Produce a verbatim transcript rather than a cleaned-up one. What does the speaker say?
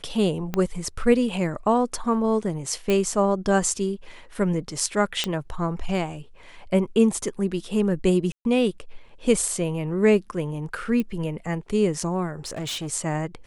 came with his pretty hair all tumbled and his face all dusty from the destruction of Pompeii, and instantly became a baby snake, hissing and wriggling and creeping in Anthea's arms as she said,